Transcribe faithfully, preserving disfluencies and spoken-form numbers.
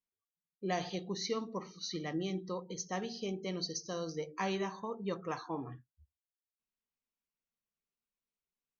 La ejecución por fusilamiento está vigente en los estados de Idaho y Oklahoma.